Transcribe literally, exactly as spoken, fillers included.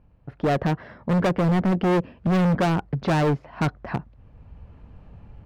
किया था। उनका कहना था कि ये उनका जायज हक था।